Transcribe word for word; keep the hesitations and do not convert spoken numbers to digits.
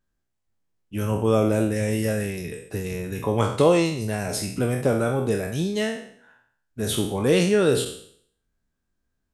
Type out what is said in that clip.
Yo no puedo hablarle a ella de, de, de cómo estoy ni nada. Simplemente hablamos de la niña, de su colegio, de su